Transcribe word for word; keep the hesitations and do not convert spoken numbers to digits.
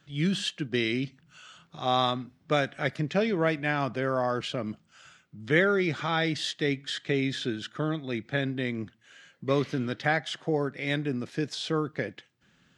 used to be. Um, but I can tell you right now, there are some very high stakes cases currently pending both in the tax court and in the Fifth Circuit